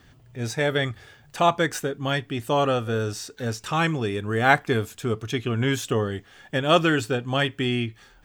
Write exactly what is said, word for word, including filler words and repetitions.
is having topics that might be thought of as, as timely and reactive to a particular news story, and others that might be